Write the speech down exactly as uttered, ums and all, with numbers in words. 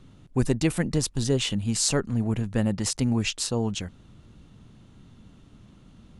With a different disposition, he certainly would have been a distinguished soldier.